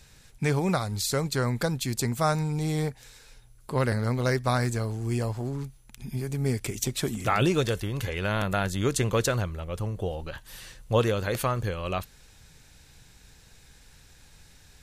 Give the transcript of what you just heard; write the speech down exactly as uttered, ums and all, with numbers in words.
你好難想象跟住剩翻呢個零兩個禮拜就會有好有啲咩奇蹟出現。但係呢個就短期啦。但係如果政改真係唔能夠通過嘅，我哋又睇翻譬如我立